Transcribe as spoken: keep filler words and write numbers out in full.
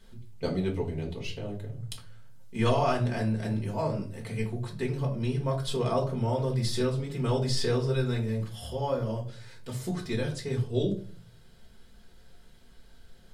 Ja, minder prominent waarschijnlijk. Hè. Ja, en, en, en ja, en, kijk, ik ook dingen had meegemaakt, zo elke maandag die sales meeting met al die sales erin, en ik denk, oh ja, dat voegt hier echt geen hol.